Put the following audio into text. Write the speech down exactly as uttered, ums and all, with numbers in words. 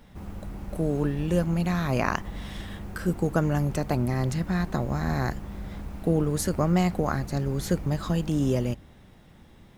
กูเลือกไม่ได้อ่ะคือกูกำลังจะแต่งงานใช่ป่ะแต่ว่ากูรู้สึกว่าแม่กูอาจจะรู้สึกไม่ค่อยดีอะไร